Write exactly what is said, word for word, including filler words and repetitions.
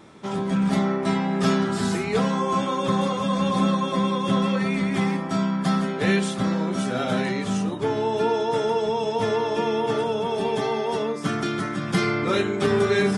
Si hoy escucháis su voz, no enmudezcáis.